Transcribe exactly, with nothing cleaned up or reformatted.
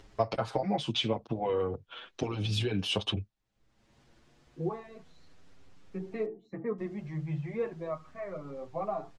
La performance ou tu vas pour, euh, pour le visuel surtout? Ouais, c'était, c'était au début du visuel, mais après, euh, voilà,